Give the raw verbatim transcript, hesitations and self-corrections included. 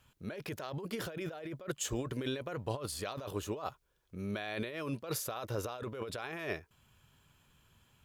میں کتابوں کی خریداری پر چھوٹ ملنے پر بہت زیادہ خوش ہوا۔ میں نے ان پر سات ہزار روپے بچائے ہیں!